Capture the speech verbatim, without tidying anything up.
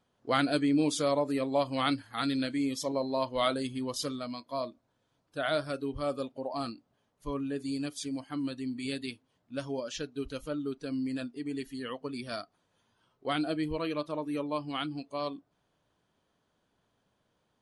وعن أبي موسى رضي الله عنه عن النبي صلى الله عليه وسلم قال: تعاهدوا هذا القرآن فوالذي نفس محمد بيده له أشد تفلتا من الإبل في عقلها. وعن أبي هريرة رضي الله عنه قال: